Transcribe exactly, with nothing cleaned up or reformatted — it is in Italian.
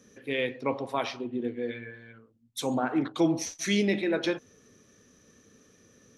perché è troppo facile dire che, insomma, il confine che la gente